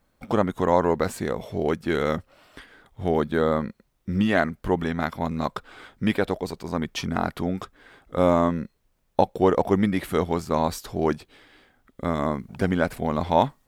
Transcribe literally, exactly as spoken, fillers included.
akkor, amikor arról beszél, hogy, hogy milyen problémák vannak, miket okozott az, amit csináltunk, akkor, akkor mindig felhozza azt, hogy de mi lett volna, ha,